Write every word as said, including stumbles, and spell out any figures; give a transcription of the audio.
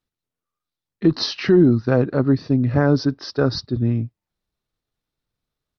It's true that everything has its destiny.